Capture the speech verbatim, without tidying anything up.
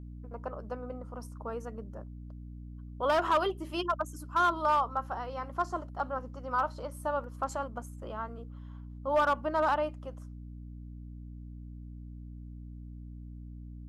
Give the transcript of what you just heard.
انا كان قدامي مني فرص كويسه جدا والله، وحاولت فيها بس سبحان الله ما ف... يعني فشلت قبل ما تبتدي، ما اعرفش ايه السبب الفشل، بس يعني هو ربنا بقى رايد كده.